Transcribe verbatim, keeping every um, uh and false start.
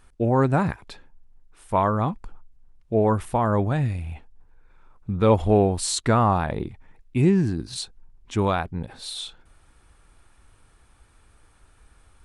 or that, far up or far away. The whole sky is gelatinous.